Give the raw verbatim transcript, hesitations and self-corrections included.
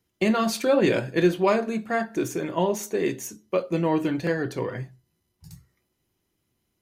In Australia, it is widely practiced in all states but the Northern Territory.